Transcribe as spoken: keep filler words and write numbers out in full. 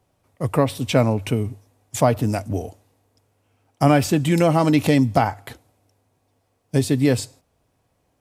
across the channel to fight in that war. And I said, do you know how many came back? They said, yes.